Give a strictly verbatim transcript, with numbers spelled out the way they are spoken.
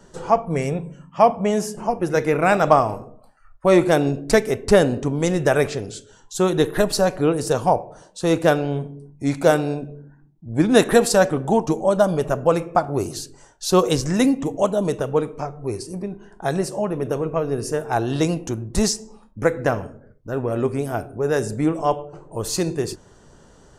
Hop mean, hop means, hop is like a runabout, where you can take a turn to many directions. So the Krebs cycle is a hop. So you can, you can, within the Krebs cycle, go to other metabolic pathways. So it's linked to other metabolic pathways. Even at least all the metabolic pathways in the cell are linked to this breakdown that we are looking at, whether it's build up or synthesis.